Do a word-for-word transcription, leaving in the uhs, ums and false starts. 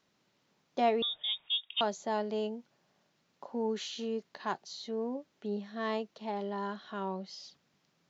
there is a food court selling Kushikatsu behind Kaela's house